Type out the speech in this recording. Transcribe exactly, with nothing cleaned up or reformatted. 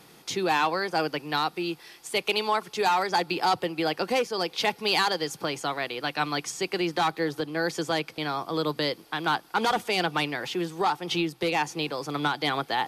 two hours. I would like not be sick anymore for two hours. I'd be up and be like, okay, so like check me out of this place already. Like I'm like sick of these doctors. The nurse is like, you know, a little bit, I'm not, I'm not a fan of my nurse. She was rough and she used big ass needles and I'm not down with that.